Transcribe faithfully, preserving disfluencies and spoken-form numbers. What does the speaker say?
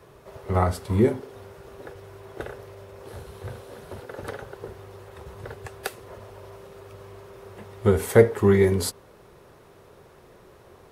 last year. The factory in